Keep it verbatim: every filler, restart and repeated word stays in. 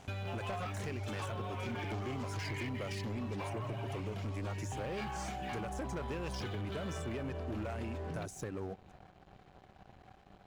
לקחת חלק מאחד הפרקים הגדולים, החשובים והשנויים במחלוקת בתולדות מדינת ישראל, ולצאת לדרך שבמידה מסוימת אולי תעשה לו